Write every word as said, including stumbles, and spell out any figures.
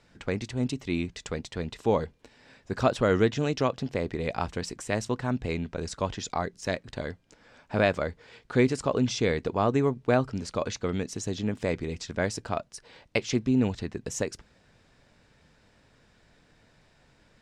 twenty twenty-three to twenty twenty-four. The cuts were originally dropped in February after a successful campaign by the Scottish arts sector. However, Creative Scotland shared that while they were welcomed the Scottish Government's decision in February to reverse the cuts, it should be noted that the six